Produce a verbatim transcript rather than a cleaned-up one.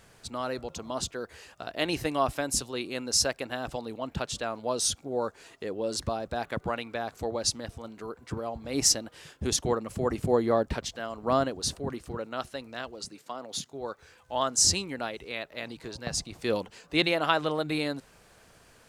was not able to muster uh, anything offensively in the second half. Only one touchdown was scored. It was by backup running back for West Mifflin, Dur Darrell Mason, who scored on a forty-four yard touchdown run. It was forty-four to nothing. That was the final score on senior night at Andy Kuznetsky Field. The Indiana High Little Indians